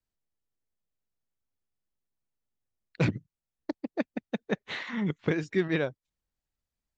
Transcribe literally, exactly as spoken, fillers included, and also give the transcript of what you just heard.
Pues es que mira.